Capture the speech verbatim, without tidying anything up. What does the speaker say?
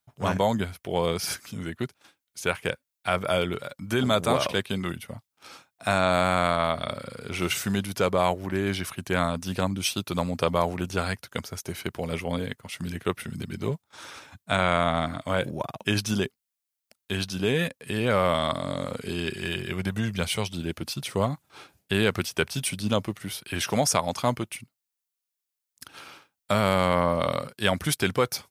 ou ouais. un bang pour euh, ceux qui nous écoutent. C'est-à-dire que à, à, le, dès le matin, wow. je claquais une douille, tu vois. Euh, je, je fumais du tabac à rouler, j'ai frité un dix grammes de shit dans mon tabac à rouler direct, comme ça c'était fait pour la journée. Quand je fumais des clopes, je fumais des bédos. Euh, ouais. Wow. Et je dealais. Et je dealais. Et, euh, et, et au début, bien sûr, je dealais petit, tu vois. Et petit à petit, tu deals un peu plus. Et je commence à rentrer un peu de thunes. Euh, et en plus, t'es le pote.